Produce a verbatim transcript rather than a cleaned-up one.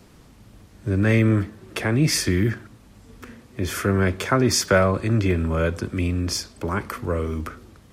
The name Kanisu is from a Kalispel Indian word that means "black robe".